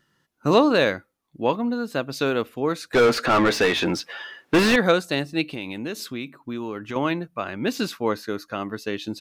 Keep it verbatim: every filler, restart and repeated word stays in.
Hello there. Welcome to this episode of Force Ghost Conversations. This is your host, Anthony King, and this week we are joined by Missus Force Ghost Conversations,